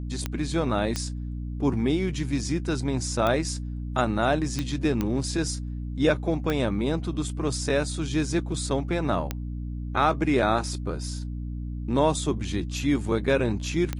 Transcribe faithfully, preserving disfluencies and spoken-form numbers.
prisionais, por meio de visitas mensais, análise de denúncias e acompanhamento dos processos de execução penal. Abre aspas. Nosso objetivo é garantir